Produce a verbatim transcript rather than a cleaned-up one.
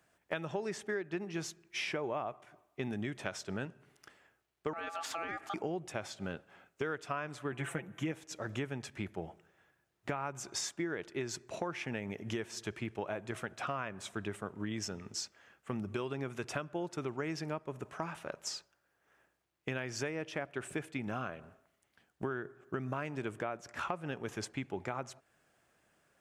And the Holy Spirit didn't just show up in the New Testament, but in the Old Testament, there are times where different gifts are given to people. God's Spirit is portioning gifts to people at different times for different reasons, from the building of the temple to the raising up of the prophets. In Isaiah chapter fifty-nine, we're reminded of God's covenant with his people. God's